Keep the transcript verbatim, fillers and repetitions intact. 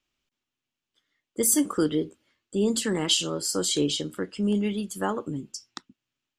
This included the International Association for Community Development.